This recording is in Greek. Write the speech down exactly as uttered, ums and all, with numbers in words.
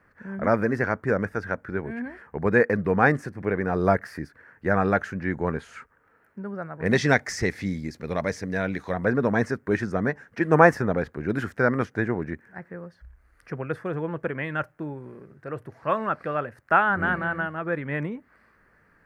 Mm-hmm. Αλλά αν δεν είσαι happy, θα μέσα είσαι happy. Mm-hmm. Οπότε εν το mindset που πρέπει να αλλάξεις για να αλλάξουν και οι εικόνες σου. Δεν έχει να ξεφύγεις με το να πάει σε μια άλλη χώρα. Να πάει με το mindset που έχεις δάμε και το mindset να πάει από εκεί. Ότι σου φταίει να σου φταίει από εκεί. Ακριβώς. Και πολλές φορές ο κόσμος περιμένει να έρθει τέλος του χρόνου, να πιω τα λεφτά, να, να, να, να περιμένει.